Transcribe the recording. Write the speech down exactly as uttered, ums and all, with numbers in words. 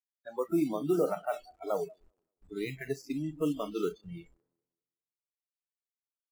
Number two, ఈ మందులో రకాలు చాలా వచ్చాయి. ఇప్పుడు ఏంటంటే సింపుల్ మందులు వచ్చినాయి.